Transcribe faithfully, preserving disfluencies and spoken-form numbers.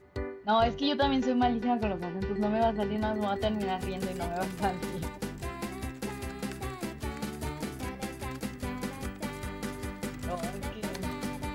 No, es que yo también soy malísima con los acentos. No me va a salir nada, me voy a terminar riendo y no me va a salir. No, es que